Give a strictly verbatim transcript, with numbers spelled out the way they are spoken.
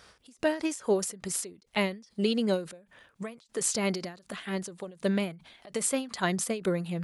He spurred his horse in pursuit and, leaning over, wrenched the standard out of the hands of one of the men, at the same time sabering him.